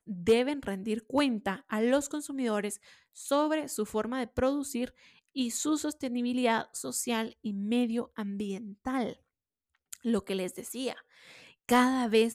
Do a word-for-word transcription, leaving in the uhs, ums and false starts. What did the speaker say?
deben rendir cuenta a los consumidores sobre su forma de producir y su sostenibilidad social y medioambiental. Lo que les decía, cada vez